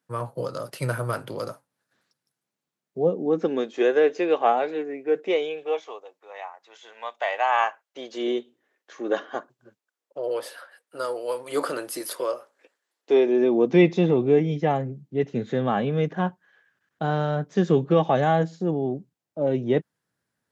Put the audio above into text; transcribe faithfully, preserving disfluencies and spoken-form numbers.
蛮火的，听的还蛮多的。我我怎么觉得这个好像是一个电音歌手的歌呀？就是什么百大 D J 出的。哦，那我有可能记错了。对对对，我对这首歌印象也挺深嘛，因为它，呃，这首歌好像是我，呃，也